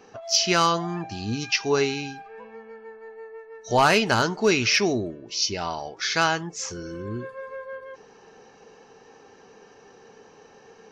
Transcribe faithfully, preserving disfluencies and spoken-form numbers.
羌笛吹。淮南桂树小山词。